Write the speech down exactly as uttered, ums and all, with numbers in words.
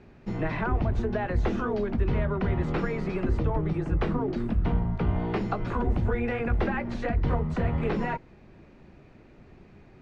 Now how much of that is true if the narrator's crazy and the story isn't proof? A proofread ain't a fact check, protect your neck.